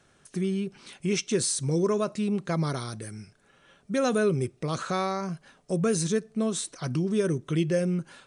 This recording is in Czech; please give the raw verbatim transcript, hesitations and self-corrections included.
ještě s Mourovatým kamarádem. Byla velmi plachá, obezřetnost a důvěru k lidem